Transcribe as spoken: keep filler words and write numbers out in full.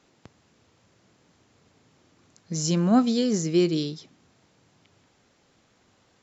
зимовье зверей